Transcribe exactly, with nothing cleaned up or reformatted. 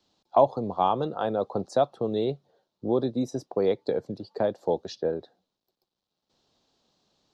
Auch im Rahmen einer Konzerttournee wurde dieses Projekt der Öffentlichkeit vorgestellt.